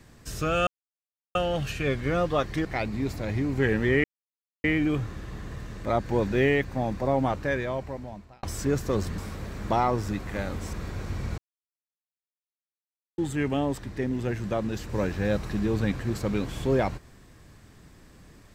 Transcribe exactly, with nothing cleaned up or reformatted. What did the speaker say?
Chegando aqui Cadista Rio Vermelho para poder comprar o material para montar as cestas básicas. Os irmãos que têm nos ajudado nesse projeto, que Deus em Cristo abençoe a